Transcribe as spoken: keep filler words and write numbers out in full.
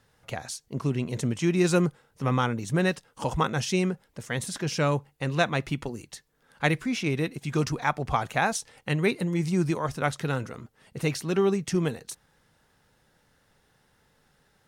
podcasts, including Intimate Judaism, The Maimonides Minute, Chochmat Nashim, The Francisca Show, and Let My People Eat. I'd appreciate it if you go to Apple Podcasts and rate and review The Orthodox Conundrum. It takes literally two minutes.